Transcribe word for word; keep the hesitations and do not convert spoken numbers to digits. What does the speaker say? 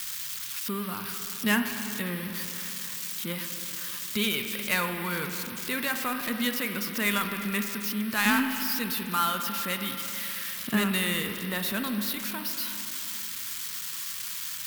fødevarer. Ja. Øh, ja. Det er, jo, øh, det er jo derfor, at vi har tænkt os at tale om det den næste time. Der er mm. sindssygt meget at tage fat i. Men ja. øh, lad os høre noget musik først.